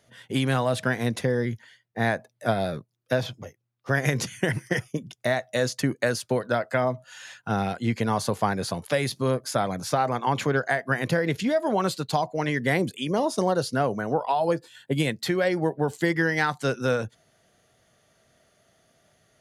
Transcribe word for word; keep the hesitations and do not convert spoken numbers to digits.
Email us, Grant and Terry at uh, S. Wait. Grant and Terry at S two S sport dot com. Uh, you can also find us on Facebook, Sideline to Sideline, on Twitter at Grant and Terry. And if you ever want us to talk one of your games, email us and let us know, man. We're always, again, two A, we're, we're figuring out the, the